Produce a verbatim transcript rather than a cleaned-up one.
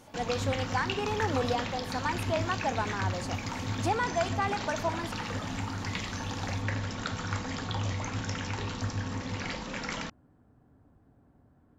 પ્રદેશોની કામગીરીનું મૂલ્યાંકન સમાન સ્કેલમાં કરવામાં આવે છે, જેમાં ગઈકાલે પરફોર્મન્સ